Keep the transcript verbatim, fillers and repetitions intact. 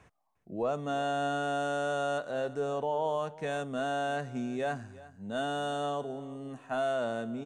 وما أدراك ما هي نار حامية